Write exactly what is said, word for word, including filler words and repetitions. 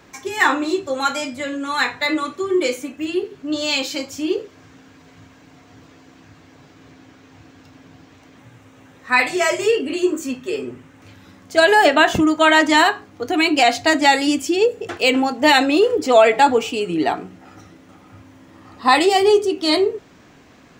আজকে আমি তোমাদের জন্য একটা নতুন রেসিপি নিয়ে এসেছি। Hariyali green chicken. চলো এবার শুরু করা যাক। প্রথমে গ্যাসটা জ্বালিয়েছি, এর মধ্যে আমি জলটা বসিয়ে দিলাম। হরিয়ালি চিকেন